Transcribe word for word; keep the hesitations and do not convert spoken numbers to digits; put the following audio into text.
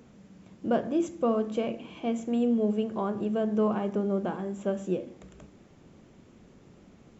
but this project has me moving on even though I don't know the answers yet